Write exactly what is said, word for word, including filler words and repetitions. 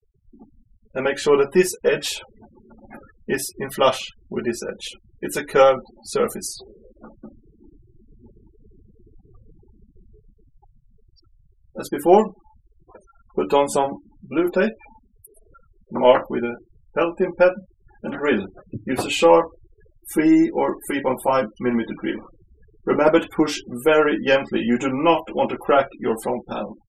and make sure that this edge is in flush with this edge. It's a curved surface. As before, put on some blue tape, mark with a pelletin pen and drill. Use a sharp three or three point five millimeter drill. Remember to push very gently. You do not want to crack your front panel.